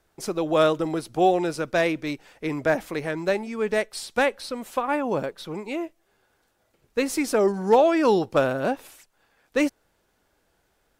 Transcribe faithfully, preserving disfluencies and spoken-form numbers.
to the world and was born as a baby in Bethlehem, then you would expect some fireworks, wouldn't you? This is a royal birth. This